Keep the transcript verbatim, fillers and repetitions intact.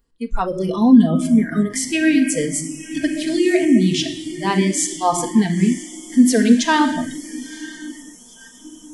You probably all know from your own experiences the peculiar amnesia, that is, loss of memory, concerning childhood.